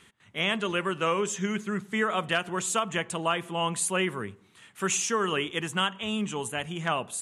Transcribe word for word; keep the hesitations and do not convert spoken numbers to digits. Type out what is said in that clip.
and deliver those who through fear of death were subject to lifelong slavery. For surely it is not angels that he helps,